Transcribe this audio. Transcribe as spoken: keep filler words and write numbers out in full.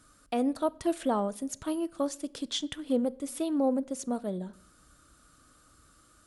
Anne dropped her flowers and sprang across the kitchen to him at the same moment as Marilla.